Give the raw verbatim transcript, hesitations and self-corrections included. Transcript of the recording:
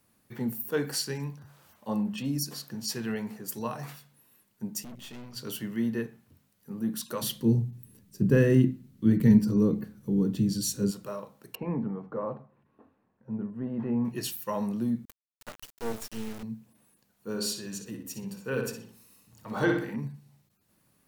We've been focusing on Jesus, considering his life and teachings as we read it in Luke's Gospel. Today, we're going to look at what Jesus says about the kingdom of God. And the reading is from Luke thirteen, verses eighteen to thirty. I'm hoping